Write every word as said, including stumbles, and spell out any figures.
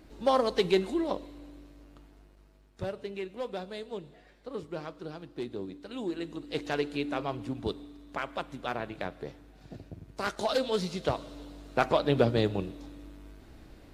Moro tinggen kula. Bar tinggen kula Mbah Maimun, terus Mbah Abdul Hamid Baidowi, telu eling eh kali kita Tamam Jumput, papat diparani kabeh. Takoke mau siji tok. Takok ning Mbah Maimun.